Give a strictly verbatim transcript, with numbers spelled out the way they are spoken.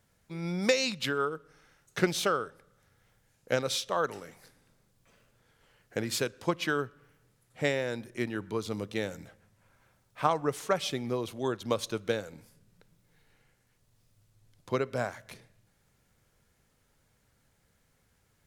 major concern and a startling. And he said, put your hand in your bosom again. How refreshing those words must have been. Put it back.